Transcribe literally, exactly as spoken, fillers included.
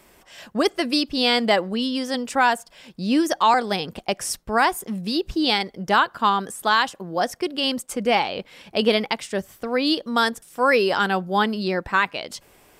With the V P N that we use and trust, use our link, expressvpn.com slash what's good games today and get an extra three months free on a one-year package.